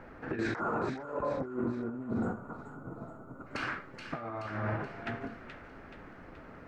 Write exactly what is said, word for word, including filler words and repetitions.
is what is um,